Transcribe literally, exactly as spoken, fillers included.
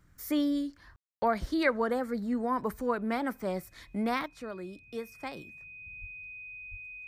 see or hear whatever you want before it manifests naturally is faith.